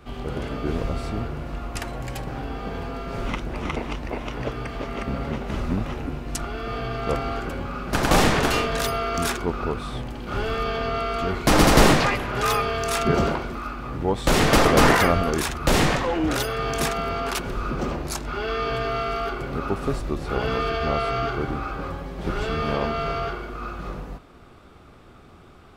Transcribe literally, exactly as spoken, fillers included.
Assim. Mhm. So. Und Kokos. Ja. Was? Ja, nach neu. Jako festo celé na těch násobí tady. Před třím dňám.